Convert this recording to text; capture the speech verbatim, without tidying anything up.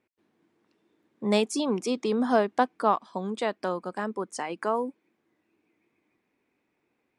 你知唔知點去北角孔雀道嗰間缽仔糕